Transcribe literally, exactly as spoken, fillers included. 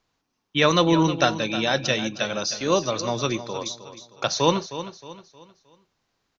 Hi ha una voluntat de guiatge i integració dels nous editors, que són